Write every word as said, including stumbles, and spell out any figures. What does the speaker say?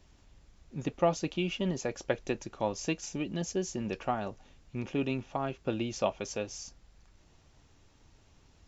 The prosecution is expected to call six witnesses in the trial, including five police officers.